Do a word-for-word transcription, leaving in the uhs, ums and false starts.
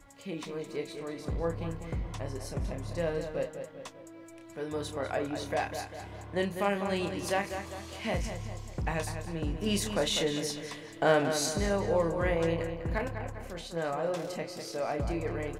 Occasionally if the extort isn't working, as it sometimes does, but for the most part I use Fraps. And then finally, Zach Kett asked me these questions. Um, snow or rain? I kind of prefer snow. I live in Texas, so I do get rain